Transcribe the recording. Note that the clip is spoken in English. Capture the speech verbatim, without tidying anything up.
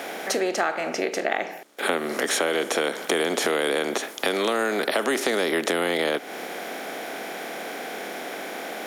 to be talking to you today. I'm excited to get into it and, and learn everything that you're doing at